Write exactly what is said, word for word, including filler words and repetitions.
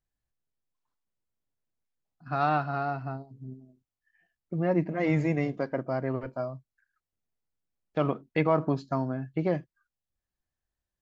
हाँ हाँ हाँ हाँ। तुम यार इतना इजी नहीं पकड़ पा रहे, बताओ। चलो एक और पूछता हूँ मैं, ठीक है।